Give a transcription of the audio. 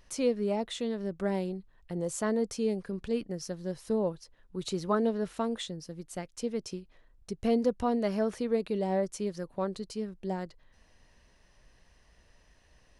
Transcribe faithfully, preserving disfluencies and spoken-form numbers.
of the action of the brain and the sanity and completeness of the thought, which is one of the functions of its activity, depend upon the healthy regularity of the quantity of blood